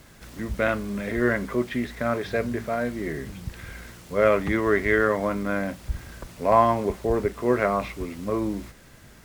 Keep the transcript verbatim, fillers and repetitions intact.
You've been here in Cochise County seventy-five years. Well, you were here when, uh, long before the courthouse was moved